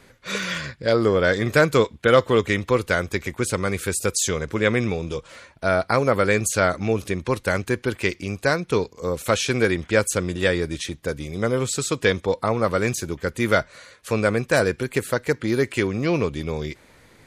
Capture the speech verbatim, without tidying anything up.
E allora, intanto però quello che è importante è che questa manifestazione Puliamo il Mondo eh, ha una valenza molto importante, perché intanto eh, fa scendere in piazza migliaia di cittadini, ma nello stesso tempo ha una valenza educativa fondamentale, perché fa capire che ognuno di noi